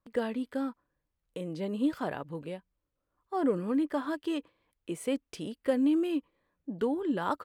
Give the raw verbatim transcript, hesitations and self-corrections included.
گاڑی کا انجن ہی خراب ہو گیا اور انہوں نے کہا کہ اسے ٹھیک کرنے میں دو لاکھ